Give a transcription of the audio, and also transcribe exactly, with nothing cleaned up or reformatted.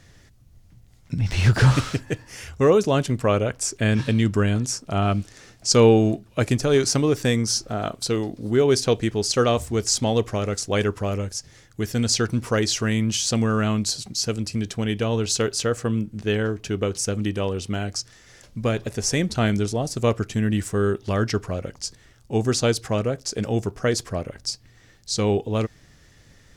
Maybe you go. We're always launching products and, and new brands. Um, so I can tell you some of the things. Uh, so we always tell people start off with smaller products, lighter products within a certain price range, somewhere around seventeen to twenty dollars. Start start from there to about seventy dollars max. But at the same time, there's lots of opportunity for larger products, oversized products, and overpriced products. So a lot of